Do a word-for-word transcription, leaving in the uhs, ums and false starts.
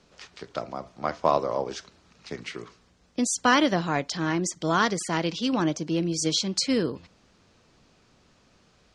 My, my father always came true. In spite of the hard times, Blas decided he wanted to be a musician too.